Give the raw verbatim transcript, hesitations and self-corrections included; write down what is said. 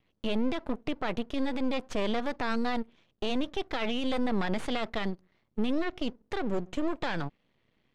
എന്റെ കുട്ടി പഠിക്കുന്നതിന്റെ ചെലവ് താങ്ങാൻ എനിക്ക് കഴിയില്ലെന്ന് മനസ്സിലാക്കാൻ നിങ്ങൾക്ക് ഇത്ര ബുദ്ധിമുട്ടാണോ?